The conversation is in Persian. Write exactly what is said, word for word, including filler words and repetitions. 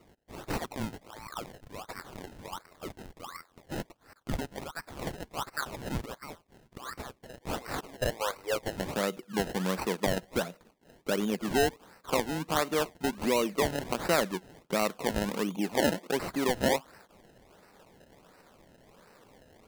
ماهیت حسد با شما صحبت کرد. در این اپیزود خواهیم پرداخت به جایگاه حسد در کهن الگوها، اسطوره‌ها